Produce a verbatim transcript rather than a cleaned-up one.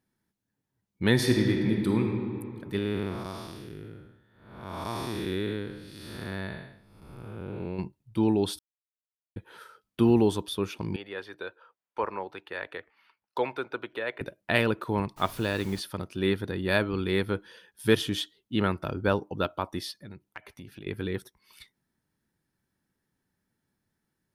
Mensen die dit niet doen, die doelloos, doelloos op social media zitten, porno te kijken, content te bekijken dat eigenlijk gewoon een afleiding is van het leven dat jij wil leven, versus iemand dat wel op dat pad is en een actief leven leeft.